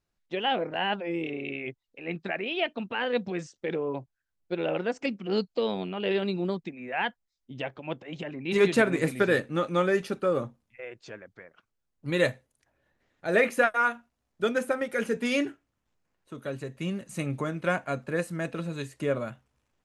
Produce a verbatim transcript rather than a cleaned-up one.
Yo la verdad, eh, le entraría, compadre, pues, pero, pero la verdad es que el producto no le veo ninguna utilidad. Y ya como te dije al Tío inicio, yo no Charlie, utilizo. espere, no, no le he dicho todo. Échale, pero. Mire, Alexa, ¿dónde está mi calcetín? Su calcetín se encuentra a tres metros a su izquierda.